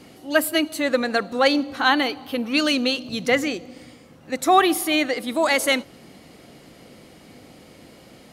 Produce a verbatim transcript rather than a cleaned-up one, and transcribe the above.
Listening to them in their blind panic can really make you dizzy. The Tories say that if you vote S N P